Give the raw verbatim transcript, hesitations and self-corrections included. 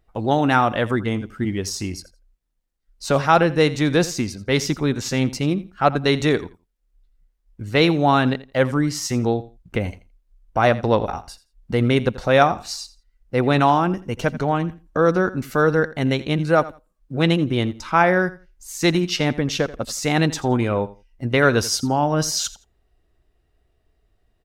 blown out every game the previous season. So how did they do this season? Basically the same team. How did they do? They won every single game by a blowout. They made the playoffs. They went on. They kept going further and further, and they ended up winning the entire city championship of San Antonio, and they are the smallest